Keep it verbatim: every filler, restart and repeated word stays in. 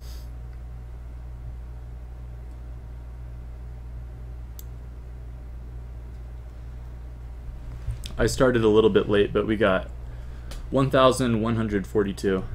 I started a little bit late, but we got one thousand one hundred forty-two.